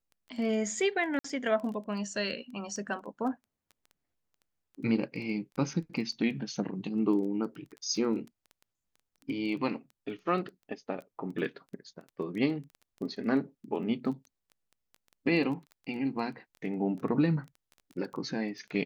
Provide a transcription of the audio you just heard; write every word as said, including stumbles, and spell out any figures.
Eh, sí, bueno, sí trabajo un poco en ese, en ese campo, pues. Mira, eh, pasa que estoy desarrollando una aplicación y bueno, el front está completo, está todo bien, funcional, bonito, pero en el back tengo un problema. La cosa es que